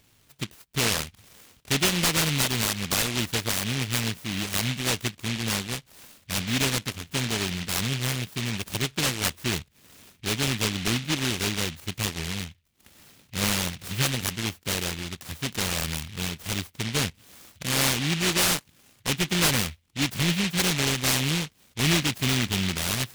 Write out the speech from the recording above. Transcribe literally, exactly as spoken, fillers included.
부터 고정되자는 말이 나오고 있어서 안윤상 씨 이 안부가 급 궁금하고 미래가 또 걱정되고 있는데, 안윤상 씨는 이제 가족들하고 같이 예전에 저기 몰디브 거기가 좋다고 어, 다시 한번 가보고 싶다라고 이렇게 갔을 거라는 네, 잘 있을 텐데, 어, 이 부가 어쨌든 간에 이 정신차려 노래방이 오늘도 진행이 됩니다.